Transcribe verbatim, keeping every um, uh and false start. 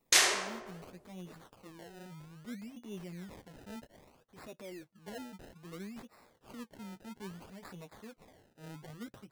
une fréquence d'enregistrement du début et également sur la fin, qui s'appelle Bald Blues. C'est une composition, ce morceau, euh, d'un autre